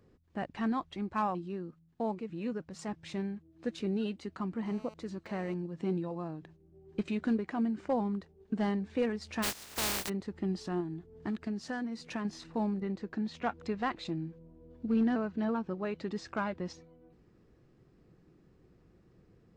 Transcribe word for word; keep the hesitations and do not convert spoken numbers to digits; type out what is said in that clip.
that cannot empower you, or give you the perception that you need to comprehend what is occurring within your world. If you can become informed, then fear is transformed into concern, and concern is transformed into constructive action. We know of no other way to describe this.